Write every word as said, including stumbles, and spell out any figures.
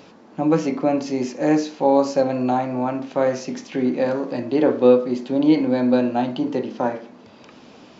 Number sequence is S four seven nine one five six three L and date of birth is twenty eight November nineteen thirty five.